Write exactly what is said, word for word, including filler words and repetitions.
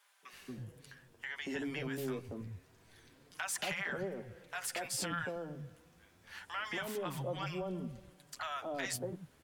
You're gonna be hitting me with them. That's care. That's concern. Remind me of, of one uh, baseball.